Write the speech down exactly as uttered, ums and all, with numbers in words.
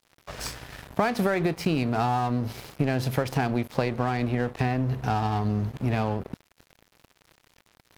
Brian's a very good team. Um, you know, it's the first time we've played Brian here at Penn. Um, you know,